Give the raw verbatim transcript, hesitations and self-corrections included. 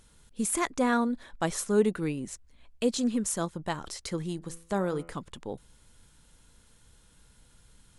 He sat down by slow degrees, edging himself about till he was thoroughly comfortable.